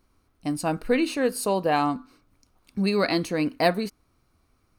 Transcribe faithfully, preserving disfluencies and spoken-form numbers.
And so I'm pretty sure it's sold out. We were entering every